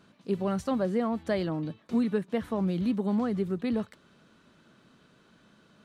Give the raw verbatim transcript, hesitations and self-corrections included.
et pour l'instant basés en Thaïlande, où ils peuvent performer librement et développer leur